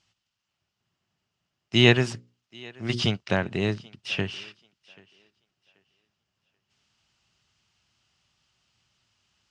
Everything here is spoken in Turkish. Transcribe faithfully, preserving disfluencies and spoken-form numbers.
Diğeri Vikingler diye şey.